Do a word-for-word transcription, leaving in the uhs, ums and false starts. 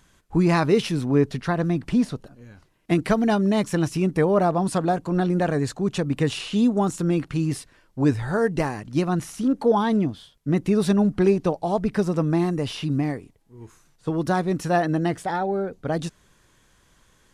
who you have issues with to try to make peace with them. Yeah. And coming up next, en la siguiente hora, vamos a hablar con una linda radioescucha because she wants to make peace with her dad. Llevan cinco años metidos en un pleito, all because of the man that she married. Oof. So we'll dive into that in the next hour, but I just...